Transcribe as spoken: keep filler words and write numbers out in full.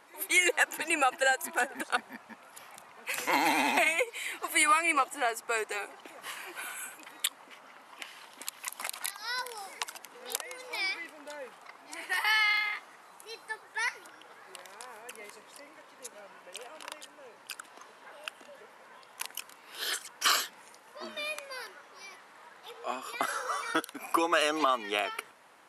Hoeveel heb je niet op te laten spuiten? Hey, hoeveel je wang niet op te laten spuiten? Niet op ben. Ja, jij zegt stinkt dat je dit gaat. Ben je allemaal even leuk? Kom in, man. Ach, kom in, man, Jack.